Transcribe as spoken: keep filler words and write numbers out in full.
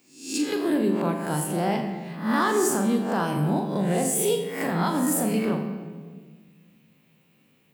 சிட்டுக்குருவி பாட்காஸ்ட்ல நானும் சம்யுக்தாவும் உங்களை சீக்கிரமா வந்து சந்திக்கிறோம்.